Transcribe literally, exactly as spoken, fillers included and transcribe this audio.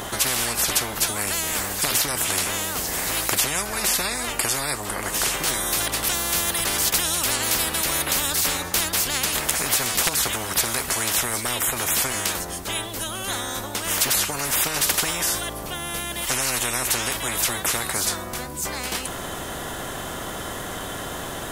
Jim wants to talk to me. That's lovely. But do you know what he's saying? Because I haven't got a clue. It's impossible to lip read through a mouthful of food. Just swallow first, please. And then I don't have to lip read through crackers.